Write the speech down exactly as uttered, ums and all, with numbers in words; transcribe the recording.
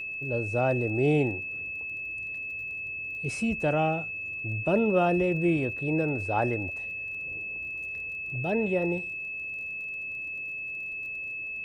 लज़ालिमीन। इसी तरह बन वाले भी यकीनन ज़ालिम थे। बन यानी